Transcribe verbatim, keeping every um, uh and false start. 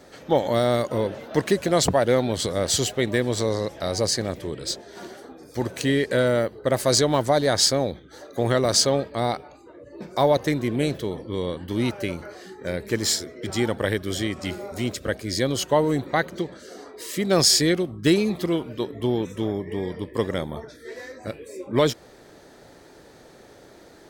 Bom, uh, uh, por que que nós paramos, uh, suspendemos as, as assinaturas? Porque uh, para fazer uma avaliação com relação a, ao atendimento do, do item uh, que eles pediram para reduzir de vinte para quinze anos, qual é o impacto financeiro dentro do, do, do, do, do programa. Uh, lógico.